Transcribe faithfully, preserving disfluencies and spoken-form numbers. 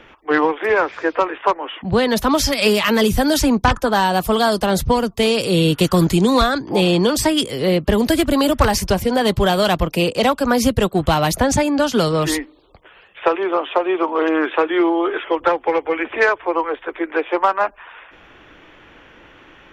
Moi bons días, que tal estamos? Bueno, estamos eh, analizando ese impacto da, da folga do transporte eh, que continúa. Eh, non sei, eh, pregúntolle primeiro pola situación da depuradora, porque era o que máis lle preocupaba. Están saindo os lodos? Sí, salido, salido, eh, saliu escoltado pola policía, foron este fin de semana.